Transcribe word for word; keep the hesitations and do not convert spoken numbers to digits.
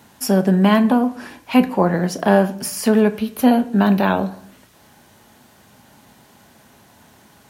So the Mandal headquarters of Sri Lopita Mandal.